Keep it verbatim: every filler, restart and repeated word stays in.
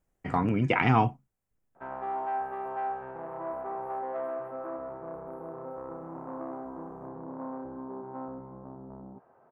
Còn Nguyễn Trãi không?